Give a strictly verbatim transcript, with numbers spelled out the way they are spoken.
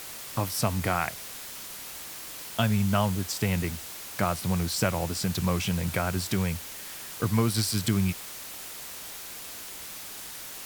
of some guy. I mean, notwithstanding, God's the one who set all this into motion, and God is doing, or Moses is doing